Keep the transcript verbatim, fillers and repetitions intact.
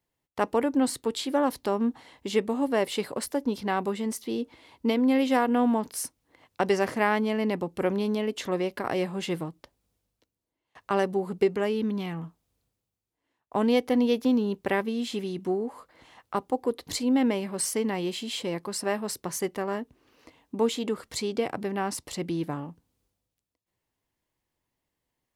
Ta podobnost spočívala v tom, že bohové všech ostatních náboženství neměli žádnou moc, aby zachránili nebo proměnili člověka a jeho život. Ale Bůh Bible ji měl. On je ten jediný pravý živý Bůh a pokud přijmeme jeho syna Ježíše jako svého spasitele, Boží duch přijde, aby v nás přebýval.